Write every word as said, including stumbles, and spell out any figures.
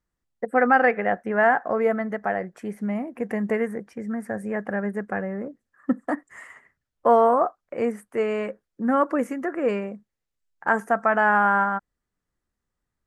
De forma recreativa, obviamente para el chisme, que te enteres de chismes así a través de paredes. O, este, no, pues siento que hasta para